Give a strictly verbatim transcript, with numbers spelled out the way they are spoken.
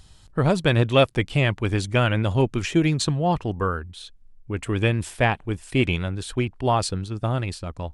Her husband had left the camp with his gun in the hope of shooting some wattle birds, which were then fat with feeding on the sweet blossoms of the honeysuckle.